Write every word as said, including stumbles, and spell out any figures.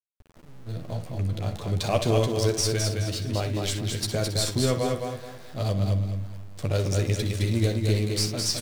auch, auch mit einem Kommentator besetzt werden, nicht immer ein Experte, wie es früher war. Ähm, von daher sehe ich natürlich weniger Games als